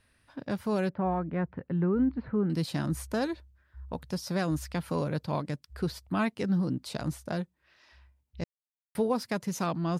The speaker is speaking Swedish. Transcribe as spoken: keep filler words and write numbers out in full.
företaget Lunds hundtjänster och det svenska företaget Kustmarken hundtjänster. Två ska tillsammans